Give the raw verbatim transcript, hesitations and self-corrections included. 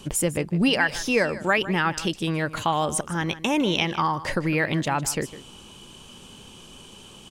Pacific. We are here right now taking your calls on any and all career and job search